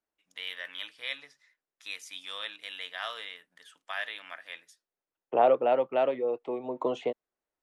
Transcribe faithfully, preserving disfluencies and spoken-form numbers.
de Daniel Geles, que siguió el, el legado de, de su padre Omar Geles. Claro, claro, claro, yo estoy muy consciente